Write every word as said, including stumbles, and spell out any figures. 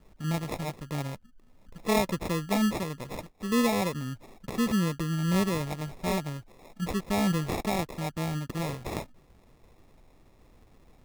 I never shall forget it. Before I could say one syllable, she flew out at me, accusing me of being the murderer of her father, and she fell into hysterics right there on the place.